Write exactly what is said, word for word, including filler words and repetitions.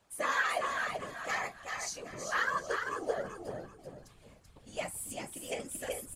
Sai do cachorro. E assim, crianças.